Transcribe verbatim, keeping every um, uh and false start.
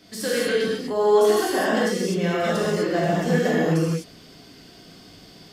소리를 듣고 사사사람을 즐기며 가족들과 단서를 달고 있습니다.